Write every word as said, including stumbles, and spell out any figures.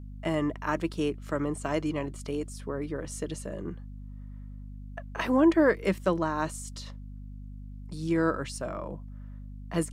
and advocate from inside the United States where you're a citizen. I wonder if the last year or so has